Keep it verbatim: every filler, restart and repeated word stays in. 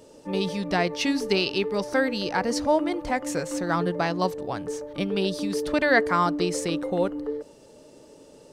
Mayhew died Tuesday, April thirtieth at his home in Texas, surrounded by loved ones. In Mayhew's Twitter account, they say, quote,